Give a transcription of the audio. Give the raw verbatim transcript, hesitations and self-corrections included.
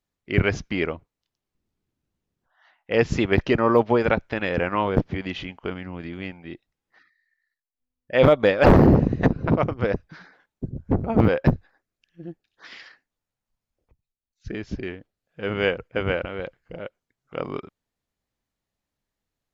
Il respiro. Eh sì, perché non lo puoi trattenere, no? Per più di cinque minuti, quindi... Eh vabbè, vabbè, vabbè. Sì, sì, è vero, è vero, è vero. Quando-